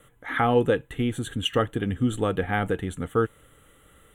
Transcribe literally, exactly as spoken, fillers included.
how that taste is constructed and who's allowed to have that taste in the first.